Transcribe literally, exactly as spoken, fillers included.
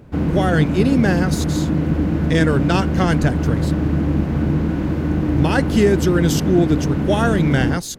Requiring any masks and are not contact tracing. My kids are in a school that's requiring masks.